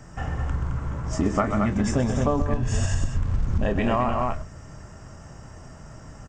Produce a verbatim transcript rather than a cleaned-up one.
See if I can get this thing to focus. Maybe not.